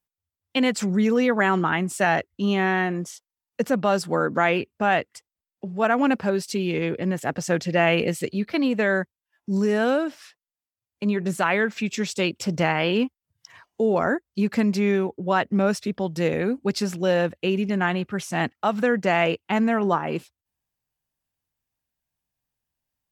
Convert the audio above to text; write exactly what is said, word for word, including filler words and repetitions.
And it's really around mindset, and it's a buzzword, right? But what I want to pose to you in this episode today is that you can either live in your desired future state today, or you can do what most people do, which is live eighty to ninety percent of their day and their life